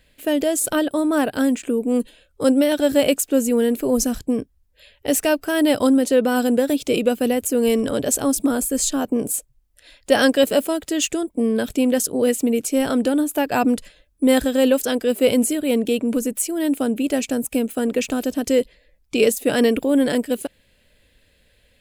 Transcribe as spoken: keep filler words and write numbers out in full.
des Al-Omar einschlugen und mehrere Explosionen verursachten. Es gab keine unmittelbaren Berichte über Verletzungen und das Ausmaß des Schadens. Der Angriff erfolgte Stunden, nachdem das U S-Militär am Donnerstagabend mehrere Luftangriffe in Syrien gegen Positionen von Widerstandskämpfern gestartet hatte, die es für einen Drohnenangriff